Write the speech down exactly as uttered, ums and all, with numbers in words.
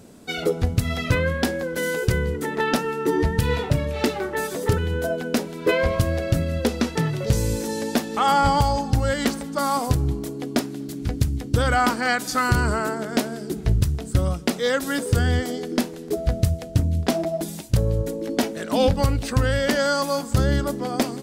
I had time for everything, an open trail available